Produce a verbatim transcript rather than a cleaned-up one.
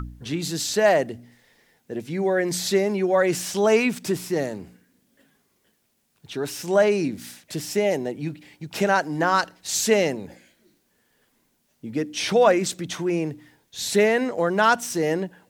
Jesus said that if you are in sin, you are a slave to sin. That you're a slave to sin, that you, you cannot not sin. You get choice between sin or not sin